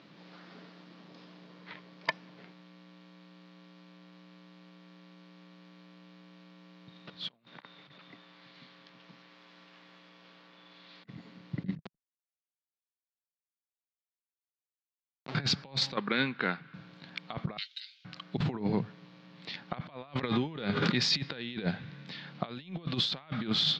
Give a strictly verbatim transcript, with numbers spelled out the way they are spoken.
Resposta branca, a praga, o furor. A palavra dura excita a ira. A língua dos sábios